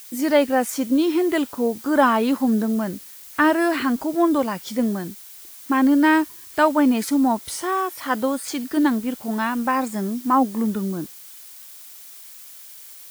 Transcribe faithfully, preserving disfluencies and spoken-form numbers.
जिरायग्रा सीटनि हेन्डेलखौ गोरायै हमदोंमोन आरो हांखौ बन्द लाखिदोंमोन, मानोना दावबायनाय समाव फिसा साद' सीट गोनां बिरखंआ बारजों मावग्लुंदोंमोन।